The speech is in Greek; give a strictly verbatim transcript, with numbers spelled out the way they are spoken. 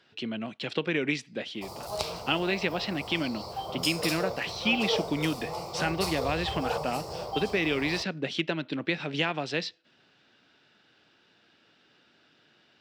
κείμενο και αυτό περιορίζει την ταχύτητα. Αν ποτέ έχεις διαβάσει ένα κείμενο και εκείνη την ώρα τα χείλη σου κουνιούνται, σαν να το διαβάζεις φωναχτά, τότε περιορίζεσαι από την ταχύτητα με την οποία θα διάβαζες